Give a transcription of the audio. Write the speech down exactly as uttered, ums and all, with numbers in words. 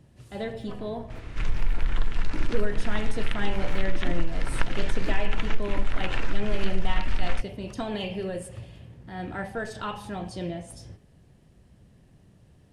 Other people who are trying to find what their journey is. I get to guide people like the young lady in the back, uh, Tiffany Tolnay, who was um, our first optional gymnast.